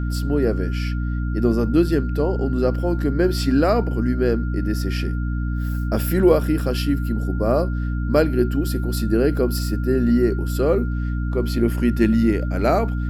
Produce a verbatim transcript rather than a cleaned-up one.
tzmo yavesh. Et dans un deuxième temps, on nous apprend que même si l'arbre lui-même est desséché, afilu achi chashiv kimchubar, malgré tout, c'est considéré comme si c'était lié au sol, comme si le fruit était lié à l'arbre,